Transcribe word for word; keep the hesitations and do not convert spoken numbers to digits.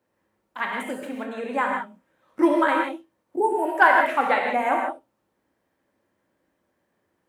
อ่านหนังสือพิมพ์วันนี้หรือยังรู้ไหมว่าวุ้นกลายเป็นข่าวใหญ่ไปแล้ว